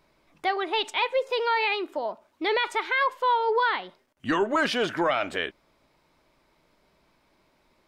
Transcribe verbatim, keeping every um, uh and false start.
that will hit everything I aim for, no matter how far away. Your wish is granted.